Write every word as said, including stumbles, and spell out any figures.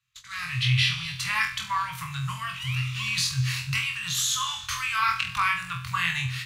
Strategy. Should we attack tomorrow from the north or the east? And David is so preoccupied in the planning,